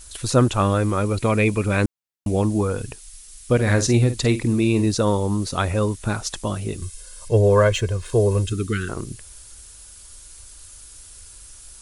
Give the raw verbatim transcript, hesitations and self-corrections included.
For some time I was not able to answer one word, but as he had taken me in his arms, I held fast by him, or I should have fallen to the ground.